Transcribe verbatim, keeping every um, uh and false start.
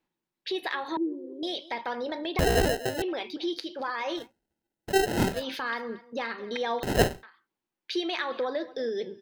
พี่จะเอาห้องนี้แต่ตอนนี้มันไม่ได้ไม่เหมือนที่พี่คิดไว้รีฟันอย่างเดียวพี่ไม่เอาตัวเลือกอื่น